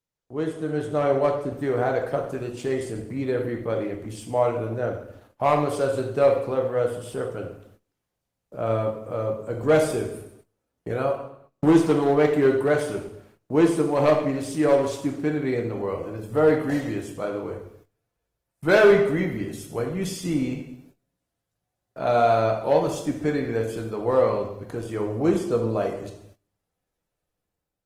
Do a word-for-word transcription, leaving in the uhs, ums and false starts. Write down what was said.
Wisdom is knowing what to do, how to cut to the chase and beat everybody and be smarter than them. Harmless as a dove, clever as a serpent. Uh, uh, aggressive, you know? Wisdom will make you aggressive. Wisdom will help you to see all the stupidity in the world. And it's very grievous, by the way. Very grievous. When you see uh, all the stupidity that's in the world, because your wisdom light is